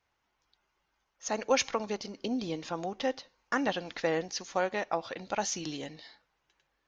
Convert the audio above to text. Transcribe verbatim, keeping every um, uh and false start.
Sein Ursprung wird in Indien vermutet, anderen Quellen zufolge auch in Brasilien.